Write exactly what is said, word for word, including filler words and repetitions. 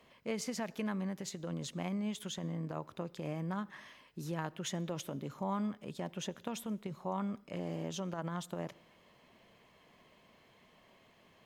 Εσείς αρκεί να μείνετε συντονισμένοι στους ενενήντα οκτώ και ένα για τους εντός των τυχών, για τους εκτός των τυχών ε, ζωντανά στο